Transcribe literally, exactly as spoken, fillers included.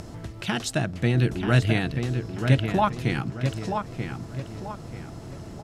Catch that bandit red-handed. Get clock cam. Get clock cam. Get clock cam.